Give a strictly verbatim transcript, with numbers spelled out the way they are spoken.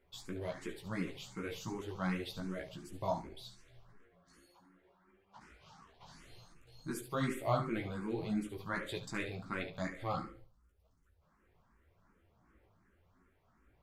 the objects reached with a shorter range than reactors and bombs. This brief opening level ends with Ratchet taking Clank back home.